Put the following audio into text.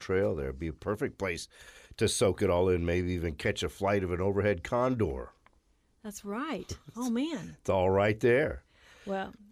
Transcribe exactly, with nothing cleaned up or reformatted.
trail there. It'd be a perfect place to soak it all in, maybe even catch a flight of an overhead condor. That's right. Oh, man. It's all right there. Well,